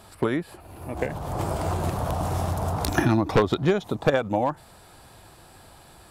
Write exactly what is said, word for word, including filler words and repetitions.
please. Okay. And I'm going to close it just a tad more.